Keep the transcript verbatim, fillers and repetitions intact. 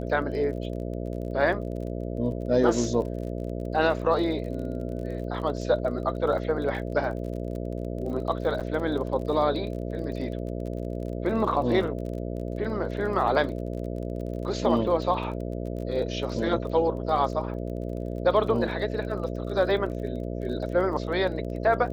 بتعمل ايه، فاهم؟ ايوه بالظبط. انا في رايي ان احمد السقا من اكتر الافلام اللي بحبها ومن اكتر الافلام اللي بفضلها ليه فيلم تيتو. فيلم خطير، فيلم فيلم عالمي، قصه مكتوبه صح، الشخصيه التطور بتاعها صح. ده برضو من الحاجات اللي احنا بنفتقدها دايما في في الافلام المصريه، ان الكتابه